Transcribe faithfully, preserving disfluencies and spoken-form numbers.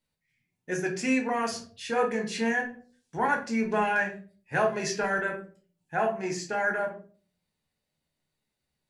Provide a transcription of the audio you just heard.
is the T. Ross Shuggan chant, brought to you by Help Me Startup, Help Me Startup.